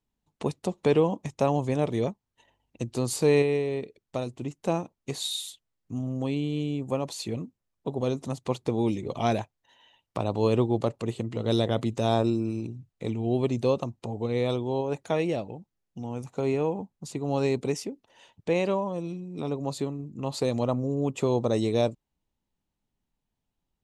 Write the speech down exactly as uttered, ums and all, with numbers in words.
puestos, pero estábamos bien arriba. Entonces, para el turista es muy buena opción ocupar el transporte público. Ahora, para poder ocupar, por ejemplo, acá en la capital, el Uber y todo, tampoco es algo descabellado. No es descabellado, así como de precio, pero el- la locomoción no se demora mucho para llegar.